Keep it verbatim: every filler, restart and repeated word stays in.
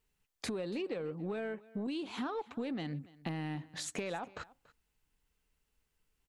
to a leader where we help women uh, scale up